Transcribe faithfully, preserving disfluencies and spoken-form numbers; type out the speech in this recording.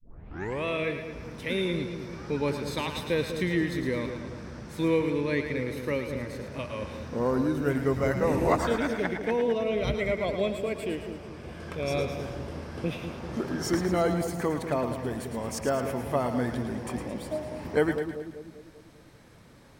I came, what was it, Sox Fest two years ago. Flew over the lake and it was frozen. I said, uh-oh. Oh, you was ready to go back home. I said, it's going to be cold. I, don't, I think I brought one sweatshirt. Uh, so, you know, I used to coach college baseball, scouted for five major league teams. Every